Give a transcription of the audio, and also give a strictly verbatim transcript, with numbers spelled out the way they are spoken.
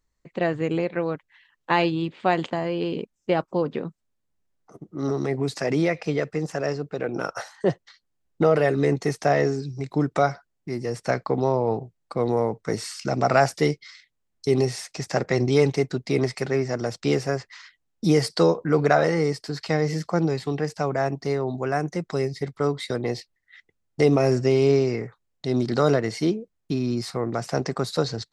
detrás del error hay falta de, de apoyo. No me gustaría que ella pensara eso, pero no, no, realmente esta es mi culpa. Ella está como, como, pues la amarraste, tienes que estar pendiente, tú tienes que revisar las piezas. Y esto, lo grave de esto es que a veces cuando es un restaurante o un volante pueden ser producciones de más de, de mil dólares, ¿sí? Y son bastante costosas.